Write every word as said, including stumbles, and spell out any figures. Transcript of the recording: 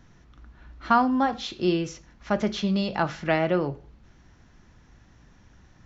how much is Fettuccine Alfredo